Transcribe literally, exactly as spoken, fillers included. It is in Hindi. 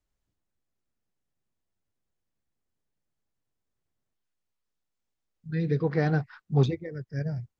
नहीं देखो क्या है ना, मुझे क्या लगता है ना,